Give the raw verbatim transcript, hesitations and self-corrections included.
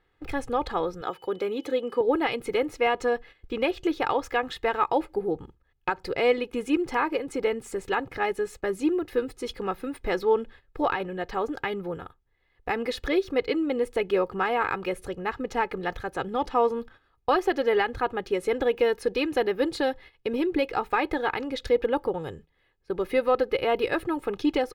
Kreis Nordhausen aufgrund der niedrigen Corona-Inzidenzwerte die nächtliche Ausgangssperre aufgehoben. Aktuell liegt die sieben Tage Inzidenz des Landkreises bei siebenundfünfzig Komma fünf Personen pro hunderttausend Einwohner. Beim Gespräch mit Innenminister Georg Mayer am gestrigen Nachmittag im Landratsamt Nordhausen äußerte der Landrat Matthias Jendricke zudem seine Wünsche im Hinblick auf weitere angestrebte Lockerungen. So befürwortete er die Öffnung von Kitas